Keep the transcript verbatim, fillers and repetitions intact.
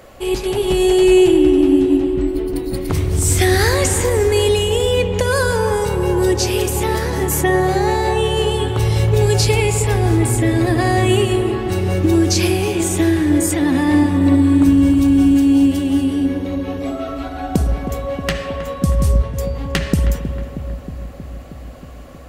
सांस मिली तो मुझे सांस आई, मुझे सांस आई, मुझे सांस आई।